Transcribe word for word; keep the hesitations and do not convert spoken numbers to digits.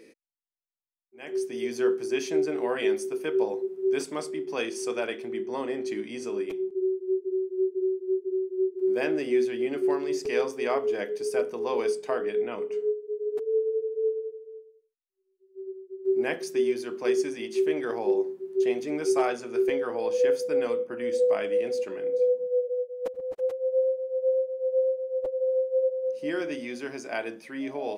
Next, the user positions and orients the Fipple. This must be placed so that it can be blown into easily. Then the user uniformly scales the object to set the lowest target note. Next, the user places each finger hole. Changing the size of the finger hole shifts the note produced by the instrument. Here the user has added three holes